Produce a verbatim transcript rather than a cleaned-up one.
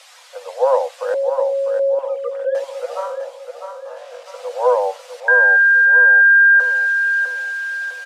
in the world for world for world for in the world, the world, the world, the world.